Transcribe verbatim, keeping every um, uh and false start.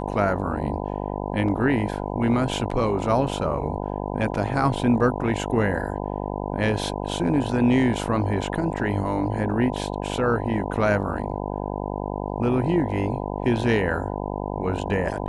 Clavering. And grief, we must suppose also, at the house in Berkeley Square. As soon as the news from his country home had reached Sir Hugh Clavering, little Hughie, his heir, was dead.